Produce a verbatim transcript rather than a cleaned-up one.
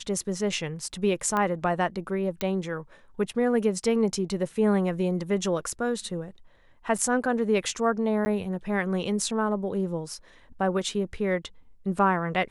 dispositions to be excited by that degree of danger which merely gives dignity to the feeling of the individual exposed to it, had sunk under the extraordinary and apparently insurmountable evils by which he appeared environed at